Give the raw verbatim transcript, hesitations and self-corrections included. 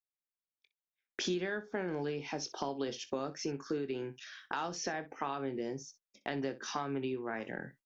Peter Farrelly has published books including "Outside Providence" and "The Comedy Writer".